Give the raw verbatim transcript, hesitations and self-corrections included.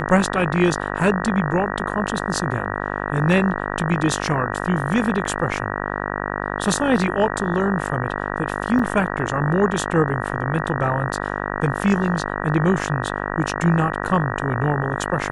Suppressed ideas had to be brought to consciousness again, and then to be discharged through vivid expression. Society ought to learn from it that few factors are more disturbing for the mental balance than feelings and emotions which do not come to a normal expression.